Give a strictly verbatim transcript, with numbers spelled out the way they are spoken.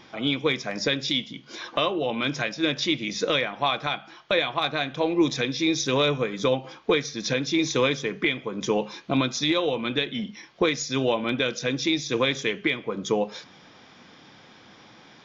反应会产生气体，而我们产生的气体是二氧化碳，二氧化碳通入澄清石灰水中，会使澄清石灰水变浑浊。那么只有我们的乙会使我们的澄清石灰水变浑浊。